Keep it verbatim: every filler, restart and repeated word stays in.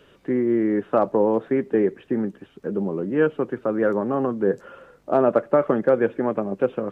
ότι θα προωθείται η επιστήμη της εντομολογίας, ότι θα διαργωνώνονται ανατακτά χρονικά διαστήματα ανά τέσσερα